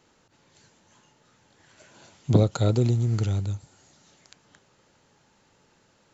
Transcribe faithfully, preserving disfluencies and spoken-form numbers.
блокада ленинграда